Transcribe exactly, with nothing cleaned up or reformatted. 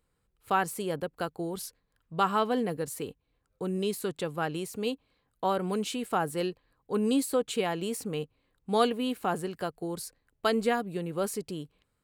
فارسی ادب کا کورس بہاولنگر سے انیس سو چوالیس میں اور منشی فاضل انیس سو چھیالیس میں مولوی فاضل کا کورس پنجاب یونیورسٹی